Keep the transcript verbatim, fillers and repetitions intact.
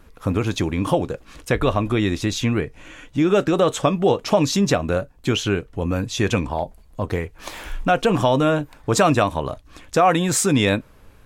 很多是九零后的，在各行各业的一些新锐。一个个得到传播创新奖的就是我们谢正豪。OK， 那正豪呢，我这样讲好了，在二零一四年